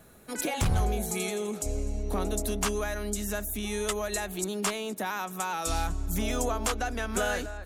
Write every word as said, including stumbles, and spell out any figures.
Que ele não me viu quando tudo era um desafio. Eu olhava e ninguém tava lá. Viu o amor da minha mãe,